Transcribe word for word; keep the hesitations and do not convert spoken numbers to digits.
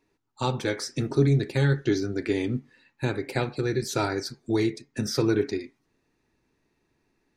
Objects, including the characters in the game, have a calculated size, weight, and solidity.